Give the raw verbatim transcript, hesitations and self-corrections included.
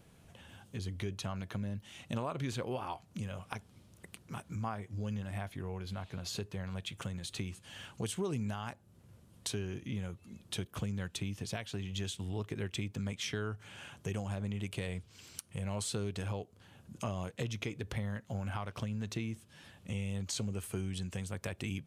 is a good time to come in. And a lot of people say, wow, you know, I, my, my one and a half year old is not going to sit there and let you clean his teeth. Well, it's really not to, you know, to clean their teeth. It's actually to just look at their teeth and make sure they don't have any decay, and also to help uh, educate the parent on how to clean the teeth and some of the foods and things like that to eat